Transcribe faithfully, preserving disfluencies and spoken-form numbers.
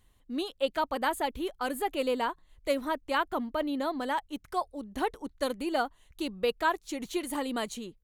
मी एका पदासाठी अर्ज केलेला तेव्हा त्या कंपनीनं मला इतकं उद्धट उत्तर दिलं की बेकार चिडचीड झाली माझी.